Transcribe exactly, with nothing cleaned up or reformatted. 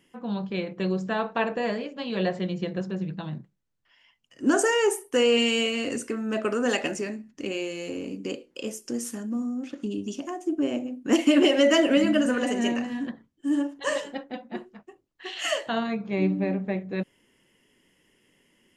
Como que te gusta parte de Disney o la Cenicienta específicamente. No sé, este, es que me acuerdo de la canción eh, de Esto es amor y dije, ah, sí, me, me, me, me dan- me dieron ganas de ver la Cenicienta. Ok, perfecto.